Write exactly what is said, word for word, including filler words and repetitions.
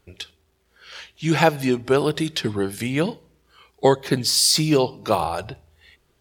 You have the ability to reveal or conceal God